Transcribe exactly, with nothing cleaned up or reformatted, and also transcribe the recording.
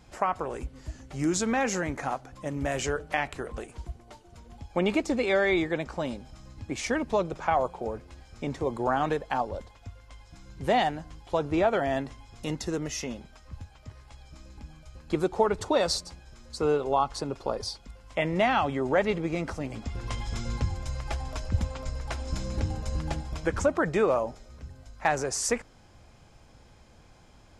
properly. Use a measuring cup and measure accurately. When you get to the area you're going to clean, be sure to plug the power cord into a grounded outlet. Then plug the other end into the machine. Give the cord a twist so that it locks into place. And now you're ready to begin cleaning. The Clipper Duo has a six